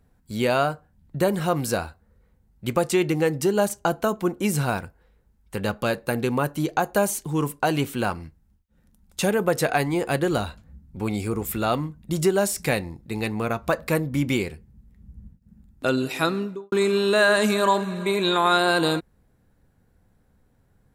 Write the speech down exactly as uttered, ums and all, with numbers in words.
Ya dan hamzah dibaca dengan jelas ataupun izhar. Terdapat tanda mati atas huruf alif lam. Cara bacaannya adalah bunyi huruf lam dijelaskan dengan merapatkan bibir. Alhamdulillahi Rabbil Alamin.